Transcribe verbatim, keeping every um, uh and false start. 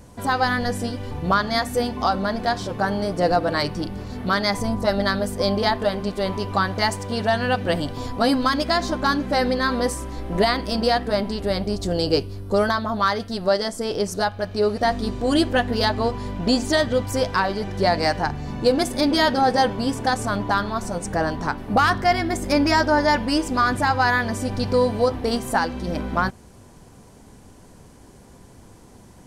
वाराणसी मान्या सिंह और मनिका शुक्ल ने जगह बनाई थी। मान्या Singh Femina miss India twenty twenty contest की रनर अप रही, वहीं मनिका शुक्ल Femina miss grand India twenty twenty चुनी गई। कोरोना महामारी की वजह से इस बार प्रतियोगिता की पूरी प्रक्रिया को डिजिटल रूप से आयोजित किया गया था। ये मिस इंडिया दो हज़ार बीस का संतानवां संस्करण था। बात करें मिस इंडिया दो हज़ार बीस मानसा वाराणसी की तो वो तेईस साल की है।